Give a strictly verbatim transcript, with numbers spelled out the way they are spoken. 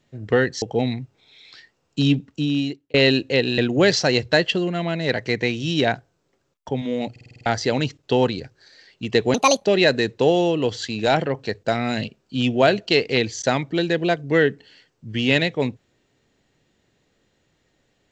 birds punto com y, y el, el, el website está hecho de una manera que te guía como hacia una historia y te cuenta la historia de todos los cigarros que están ahí. Igual que el sampler de Blackbird viene con